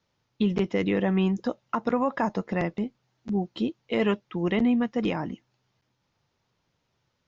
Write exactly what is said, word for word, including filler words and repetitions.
Il deterioramento ha provocato crepe, buchi e rotture nei materiali.